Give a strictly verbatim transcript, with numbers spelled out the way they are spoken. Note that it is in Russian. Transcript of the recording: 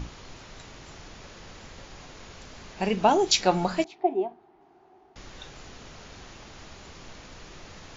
Рыбалочка в Махачкале.